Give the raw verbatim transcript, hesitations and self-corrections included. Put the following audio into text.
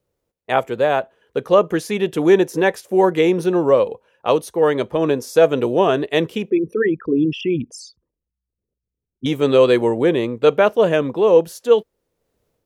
After that, the club proceeded to win its next four games in a row, outscoring opponents seven to one and keeping three clean sheets. Even though they were winning, the Bethlehem Globe still